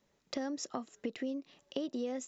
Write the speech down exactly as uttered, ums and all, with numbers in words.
terms of between eight years